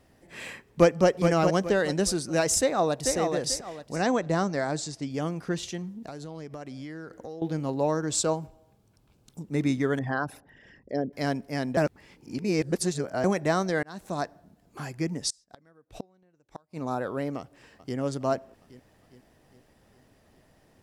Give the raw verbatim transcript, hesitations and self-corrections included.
But, but you but, know, but, I went but, there, but, and this is, I say all that to say, say this. Say that when I went down there, I was just a young Christian. I was only about a year old in the Lord or so, maybe a year and a half. And, and, and uh, I went down there, and I thought, my goodness. I remember pulling into the parking lot at Rhema. You know, it was about